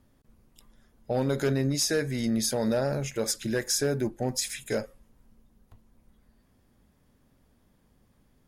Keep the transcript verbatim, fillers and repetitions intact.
On ne connaît ni sa vie ni son âge lorsqu'il accède au pontificat.